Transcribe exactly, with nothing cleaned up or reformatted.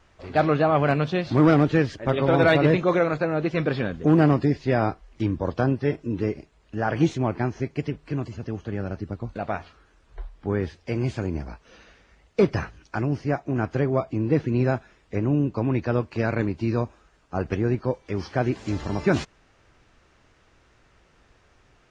Carlos Llamas, buenas noches. Muy buenas noches, Paco. El director de la veinticinco creo que nos trae una noticia impresionante. Una noticia importante de larguísimo alcance. ¿Qué, te, qué noticia te gustaría dar a ti, Paco? La paz. Pues en esa línea va. ETA anuncia una tregua indefinida en un comunicado que ha remitido al periódico Euskadi Información.